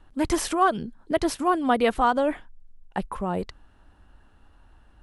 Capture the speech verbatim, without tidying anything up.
"Let us run! Let us run, my dear father!" I cried.